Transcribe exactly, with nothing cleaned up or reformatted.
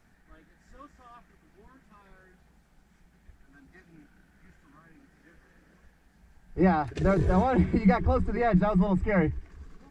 Like, it's so soft with the warm tires, and I'm getting used to riding it different. Yeah, that, that one, you got close to the edge, that was a little scary.